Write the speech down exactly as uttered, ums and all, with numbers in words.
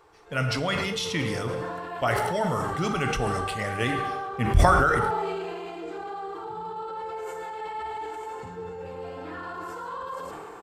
And I'm joined in studio by former gubernatorial candidate and partner at